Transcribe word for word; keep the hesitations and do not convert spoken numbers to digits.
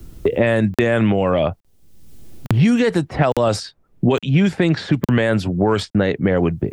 and Dan Mora, you get to tell us what you think Superman's worst nightmare would be.